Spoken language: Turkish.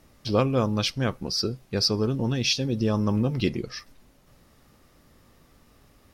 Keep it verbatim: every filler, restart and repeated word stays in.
Yabancılarla anlaşma yapması, yasaların ona işlemediği anlamına mı geliyor?